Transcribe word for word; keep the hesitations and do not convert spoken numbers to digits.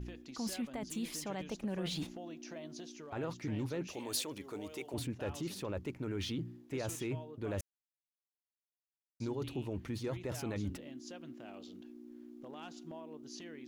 consultatif sur la technologie. Alors qu'une nouvelle promotion du Comité consultatif sur la technologie, T A C, de la nous retrouvons plusieurs personnalités.